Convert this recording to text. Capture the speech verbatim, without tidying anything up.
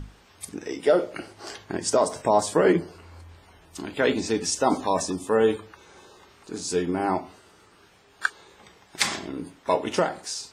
There you go. And it starts to pass through. Okay, you can see the stump passing through. Just zoom out. And bolt retracts.